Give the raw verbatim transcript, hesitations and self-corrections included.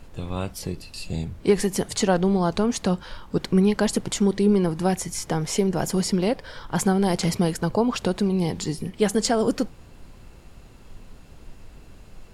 двадцать семь. Я, кстати, вчера думала о том, что вот мне кажется, почему-то именно в двадцать семь - двадцать восемь лет основная часть моих знакомых что-то меняет в жизни. Я сначала вот тут